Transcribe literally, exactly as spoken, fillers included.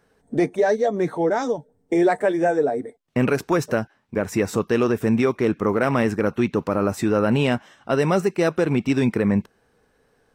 de que haya mejorado en la calidad del aire. En respuesta, García Sotelo defendió que el programa es gratuito para la ciudadanía, además de que ha permitido incrementar